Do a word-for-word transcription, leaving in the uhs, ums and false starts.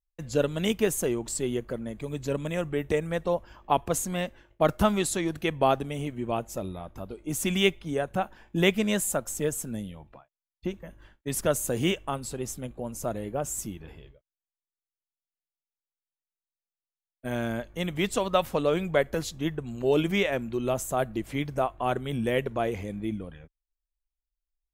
Germany के सहयोग से ये करने, क्योंकि जर्मनी और ब्रिटेन में तो आपस में प्रथम विश्व युद्ध के बाद में ही विवाद चल रहा था, तो इसीलिए किया था, लेकिन ये सक्सेस नहीं हो पाए। ठीक है, तो इसका सही आंसर इसमें कौन सा रहेगा? सी रहेगा। इन which of the following battles did मौलवी Ahmadullah Shah defeat the army led by Henry Lawrence?